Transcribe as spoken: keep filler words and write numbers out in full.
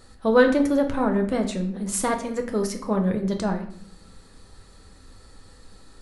I went into the parlor bedroom and sat in the cozy corner in the dark.